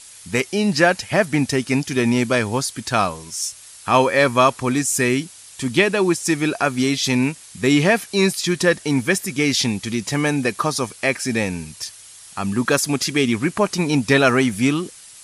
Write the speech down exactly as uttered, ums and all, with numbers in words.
The injured have been taken to the nearby hospitals. However, police say, together with civil aviation, they have instituted investigation to determine the cause of accident. I'm Lucas Mutibedi reporting in Delareyville,